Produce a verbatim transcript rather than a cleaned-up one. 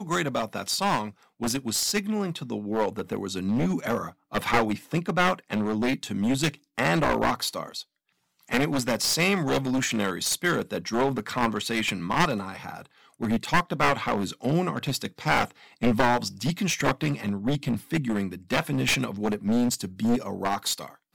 great about that song was it was signaling to the world that there was a new era of how we think about and relate to music and our rock stars. And it was that same revolutionary spirit that drove the conversation Mott and I had, where he talked about how his own artistic path involves deconstructing and reconfiguring the definition of what it means to be a rock star.